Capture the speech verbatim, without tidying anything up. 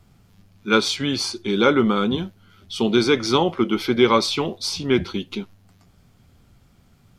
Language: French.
La Suisse et l'Allemagne sont des exemples de fédérations symétriques.